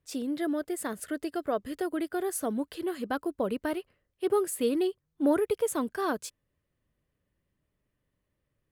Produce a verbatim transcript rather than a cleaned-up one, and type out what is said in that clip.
ଚୀନରେ ମୋତେ ସାଂସ୍କୃତିକ ପ୍ରଭେଦଗୁଡ଼ିକର ସମ୍ମୁଖୀନ ହେବାକୁ ପଡ଼ିପାରେ ଏବଂ ସେ ନେଇ ମୋର ଟିକେ ଶଙ୍କା ଅଛି।